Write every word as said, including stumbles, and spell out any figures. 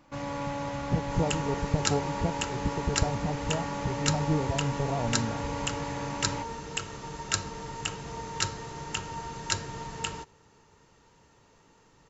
Sexuari lotutako hitzak etiketetan sartzea trikimailu eraginkorra omen da.